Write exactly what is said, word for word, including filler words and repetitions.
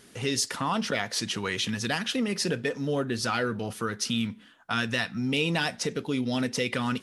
his contract situation is it actually makes it a bit more desirable for a team uh, that may not typically want to take on